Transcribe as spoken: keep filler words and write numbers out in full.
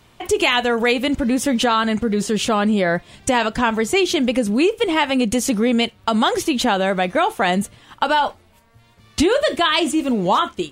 To gather Raven, producer John, and producer Sean here to have a conversation because we've been having a disagreement amongst each other, my girlfriends, about do the guys even want these?